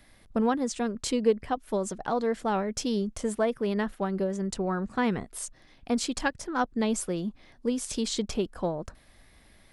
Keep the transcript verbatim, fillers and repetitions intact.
When one has drunk two good cupfuls of elderflower tea, 'tis likely enough one goes into warm climates. And she tucked him up nicely, lest he should take cold.